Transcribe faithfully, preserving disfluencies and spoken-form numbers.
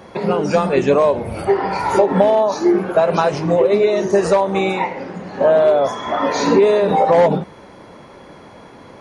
اونجا هم اجرا بود. خب ما در مجموعه انتظامی یه راه